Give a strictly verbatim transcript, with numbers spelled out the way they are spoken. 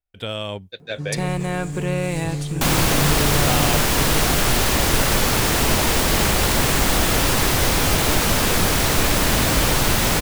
Uh, Tenebrae et